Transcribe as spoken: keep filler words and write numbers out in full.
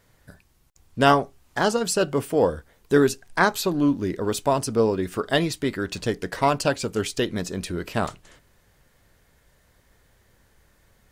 Now, as I've said before, there is absolutely a responsibility for any speaker to take the context of their statements into account.